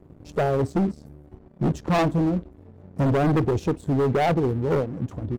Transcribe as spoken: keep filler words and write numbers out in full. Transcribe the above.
diocese, each continent, and then the bishops who will gather in Rome in twenty